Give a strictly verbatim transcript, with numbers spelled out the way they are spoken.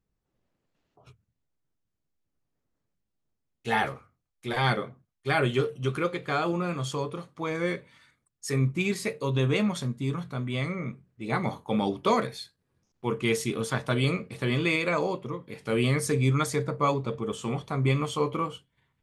Claro, claro, claro. Yo, yo creo que cada uno de nosotros puede sentirse o debemos sentirnos también, digamos, como autores. Porque si, o sea, está bien, está bien leer a otro, está bien seguir una cierta pauta, pero somos también nosotros